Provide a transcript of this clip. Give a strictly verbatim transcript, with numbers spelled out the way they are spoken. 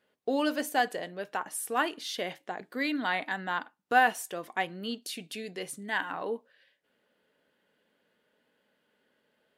all of a sudden, with that slight shift, that green light and that burst of, I need to do this now,